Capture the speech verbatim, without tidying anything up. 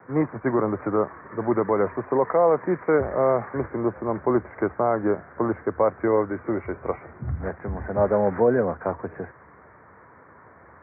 Nisam siguran da će da, da bude bolja. Što se lokala tiče, a, mislim da su nam političke snage, političke partije ovdje suviše istrošene. Nećemo se nadamo boljeva, kako će